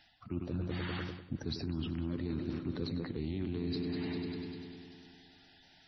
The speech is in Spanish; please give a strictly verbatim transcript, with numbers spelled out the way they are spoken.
frutas. Entonces tenemos una variedad de frutas increíbles.